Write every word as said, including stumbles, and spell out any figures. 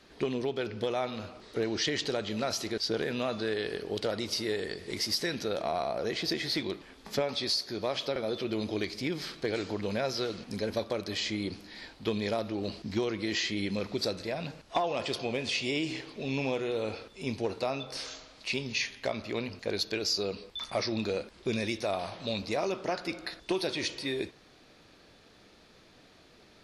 Domnul Robert Bălan reușește la gimnastică să reînnoade o tradiție existentă a reșiței și, sigur, Francisc Vaștar, alături de un colectiv pe care îl coordonează, din care fac parte și domnii Radu Gheorghe și Mărcuț Adrian, au în acest moment și ei un număr important, cinci campioni care speră să ajungă în elita mondială. Practic, toți acești